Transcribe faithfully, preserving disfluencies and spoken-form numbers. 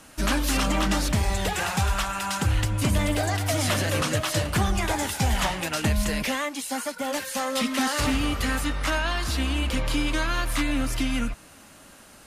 기까지 다시 다시 객기가 되어 스키로